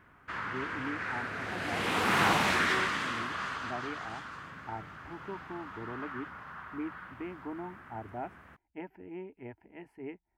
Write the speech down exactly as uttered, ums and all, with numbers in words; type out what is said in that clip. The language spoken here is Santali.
ᱡᱮ ᱩᱱᱤ ᱟᱢ ᱫᱟᱲᱮᱭᱟᱜᱼᱟ ᱟᱨ ᱴᱷᱟᱹᱣᱠᱟᱹ ᱠᱚ ᱜᱚᱲᱚ ᱞᱟᱹᱜᱤᱫ ᱢᱤᱫ ᱵᱮᱜᱚᱱᱚᱝ ᱟᱨᱫᱟᱥ F A F S A